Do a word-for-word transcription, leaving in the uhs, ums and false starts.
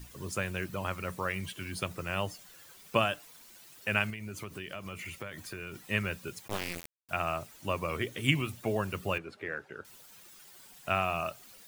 was saying they don't have enough range to do something else. But, and I mean this with the utmost respect to Emmett that's playing uh, Lobo. He, he was born to play this character. Uh,